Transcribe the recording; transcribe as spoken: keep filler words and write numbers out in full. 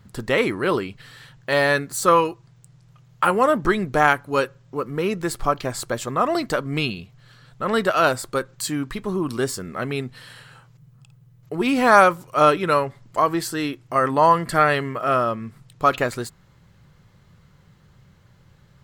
today, really. And so I want to bring back what, what made this podcast special, not only to me, not only to us, but to people who listen. I mean, we have, uh, you know, obviously our longtime um, podcast list.